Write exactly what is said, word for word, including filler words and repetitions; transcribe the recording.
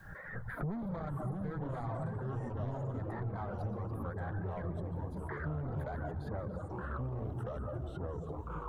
Three months, thirty dollars, and ten dollars a month for an average. Truly attractive, so truly attractive, so